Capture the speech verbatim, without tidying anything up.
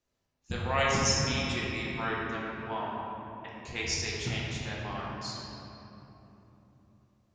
The writers immediately wrote them one, in case they changed their minds.